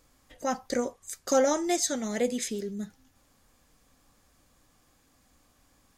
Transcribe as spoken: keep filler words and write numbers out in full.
quattro colonne sonore di film.